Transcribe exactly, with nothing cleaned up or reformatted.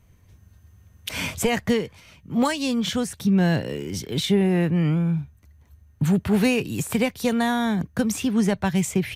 C'est-à-dire que moi, il y a une chose qui me... Je, vous pouvez... C'est-à-dire qu'il y en a un, comme si vous apparaissez